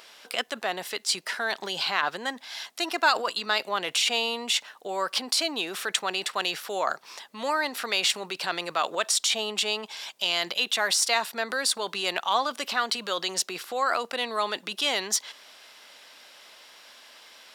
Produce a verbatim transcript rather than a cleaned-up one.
Look at the benefits you currently have, and then think about what you might want to change or continue for twenty twenty-four. More information will be coming about what's changing, and H R staff members will be in all of the county buildings before open enrollment begins